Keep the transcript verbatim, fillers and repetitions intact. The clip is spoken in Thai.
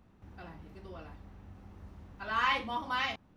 อะไรเห็นแก่ตัวอะไรอะไรมองทำไม